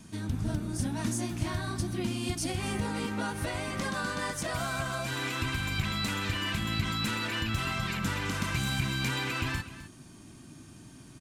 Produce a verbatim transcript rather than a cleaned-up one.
Close our eyes and count to three and take the leap of faith. Come on, let's go.